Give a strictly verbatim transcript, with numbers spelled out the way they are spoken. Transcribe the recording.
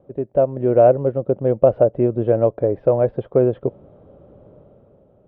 Eu tentar melhorar, mas nunca tomei um passo ativo do género, ok, são estas coisas que eu